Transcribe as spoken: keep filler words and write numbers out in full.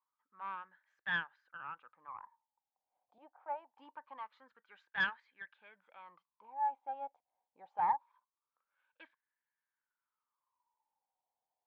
mom, spouse, or entrepreneur. Do you crave deeper connections with your spouse, your kids, and, dare I say it, yourself?